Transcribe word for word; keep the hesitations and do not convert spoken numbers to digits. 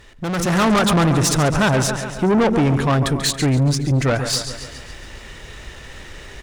No matter how much money this type has, he will not be inclined to extremes in dress.